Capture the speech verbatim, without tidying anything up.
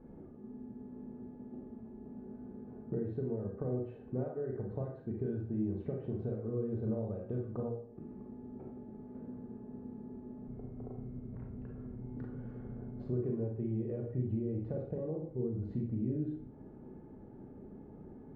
Very similar approach, not very complex because the instruction set really isn't all that difficult. Just looking at the F P G A test panel for the C P Us.